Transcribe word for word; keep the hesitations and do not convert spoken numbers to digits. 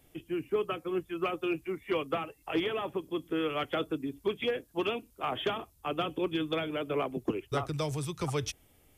știu și eu, dacă nu știți la să nu știu și eu, dar el a făcut uh, această discuție, spunând că așa a dat ordine Dragnea de la București. Dar da? Când au văzut că vă